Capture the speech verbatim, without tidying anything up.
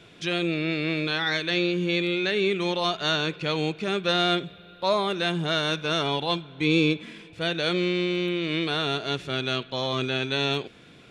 جن عليه الليل رأى كوكبا قال هذا ربي فلما أفل قال لا